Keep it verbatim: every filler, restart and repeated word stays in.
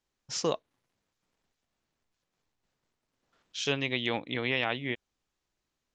色是那个永永夜芽郁，